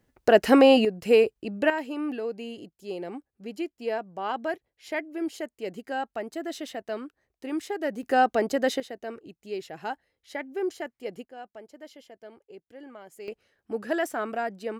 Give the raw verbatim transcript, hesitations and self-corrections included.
प्रथमे युद्धे इब्राहिम् लोदी इत्येनं विजित्य बाबर् षड्विंशत्यधिक पञ्चदशशतं त्रिंशदधिक पञ्चदशशतं इत्येषः षड्विंशत्यधिक पञ्चदशशतं एप्रिल् मासे मुघलसाम्राज्यं